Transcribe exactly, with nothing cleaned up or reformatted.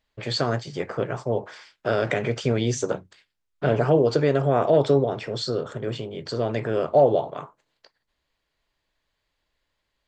去上了几节课，然后呃，感觉挺有意思的。呃，然后我这边的话，澳洲网球是很流行，你知道那个澳网吗？